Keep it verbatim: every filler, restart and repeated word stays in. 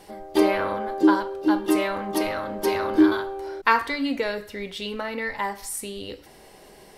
down, up, up, down, down, down, up. After you go through G minor, F, C,